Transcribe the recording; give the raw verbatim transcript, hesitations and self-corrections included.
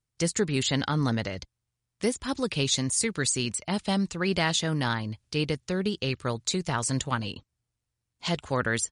Distribution unlimited. This publication supersedes F M three dash oh nine, dated the thirtieth of April two thousand twenty. Headquarters,